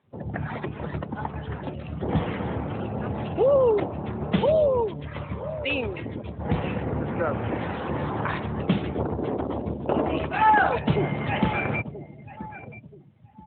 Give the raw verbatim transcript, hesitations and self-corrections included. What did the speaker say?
Woo! Woo! Steam! Let's go. Oh!